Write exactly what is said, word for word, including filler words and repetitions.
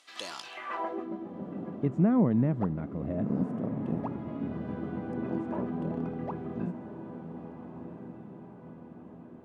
down. It's now or never, knucklehead.